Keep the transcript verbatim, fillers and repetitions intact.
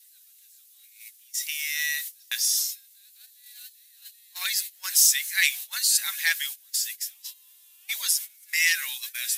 He's here. Yes. Oh, he's one six. Hey, one. I'm happy with one sixty. He was middle of best.